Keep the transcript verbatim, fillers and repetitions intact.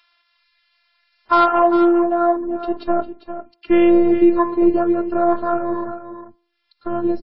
A una muchacha que dijo que ya había trabajado.